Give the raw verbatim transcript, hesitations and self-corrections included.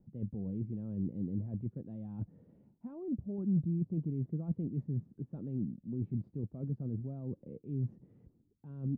their boys, you know, and, and, and how different they are. How important do you think it is, because I think this is something we should still focus on as well, is um,